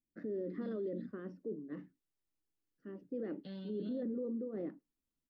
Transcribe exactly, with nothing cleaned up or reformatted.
คือถ้าเราเรียนคลาสกลุ่มนะคลาสที่แบบอืมีเพื่อนมร่วมด้วยอ่ะ